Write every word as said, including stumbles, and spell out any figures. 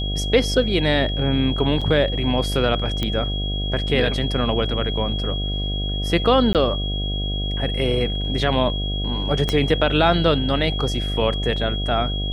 spesso viene um, comunque rimosso dalla partita perché Vero. la gente non lo vuole trovare contro. Secondo, eh, diciamo, oggettivamente parlando, non è così forte in realtà.